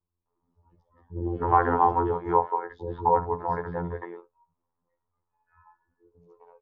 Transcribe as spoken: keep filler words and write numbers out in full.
No matter how much we offered, Scott would not accept the deal.